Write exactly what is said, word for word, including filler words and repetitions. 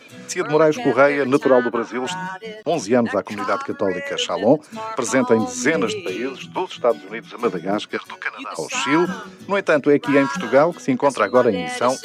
Cia de Moraes Correia, natural do Brasil, onze anos à comunidade católica Shalom, presente em dezenas de países, dos Estados Unidos a Madagascar, do Canadá ao Chile. No entanto, é aqui em Portugal que se encontra agora em missão